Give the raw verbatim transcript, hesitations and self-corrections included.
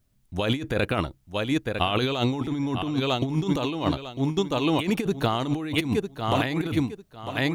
വലിയ തിരക്കാണ്, വലിയ തിരക്ക്. ആളുകൾ അങ്ങോട്ടും ഇങ്ങോട്ടും ഉന്തും തള്ളുമാണ്, ഉന്തും തള്ളുമാണ്. എനിക്കത് കാണുമ്പോഴേക്കും ഭയങ്കര